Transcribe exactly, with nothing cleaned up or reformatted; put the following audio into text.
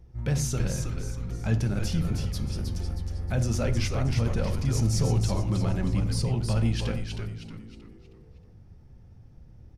bessere Alternativen dazu sind. Also sei gespannt heute auf diesen Soul Talk mit meinem lieben Soul Buddy Stefan.